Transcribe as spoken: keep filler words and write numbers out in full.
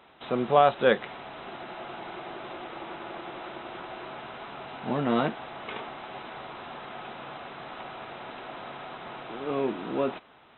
some plastic. Or not. Oh, what's